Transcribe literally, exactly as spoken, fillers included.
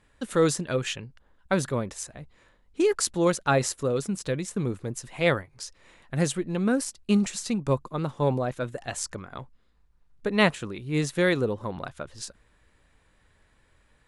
the frozen ocean, I was going to say. He explores ice flows and studies the movements of herrings, and has written a most interesting book on the home life of the Eskimo. But naturally, he has very little home life of his own.